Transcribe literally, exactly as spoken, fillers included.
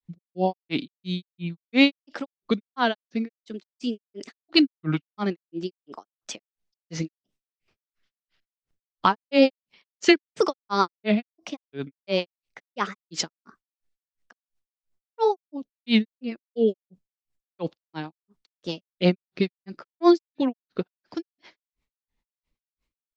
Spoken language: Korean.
와 이 이 이 왜 그렇게 끝나라는 생각이 좀 지 한국인 별로 좋아하는 엔딩인 것 같아요. 제 생각에. 아예 슬프거나 예 행복해야 되는데 그게 아니잖아. 그러니까 서로 이렇게 어 없잖아요. 이게 애 그냥 그런 식으로 그 근데